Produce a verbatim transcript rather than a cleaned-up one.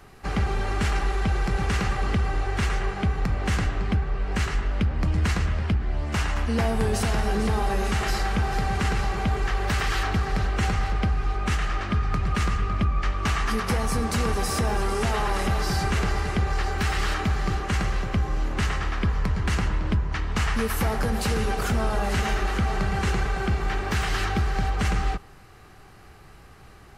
Lovers of the night. You dance into the sunrise. You fuck until you cry.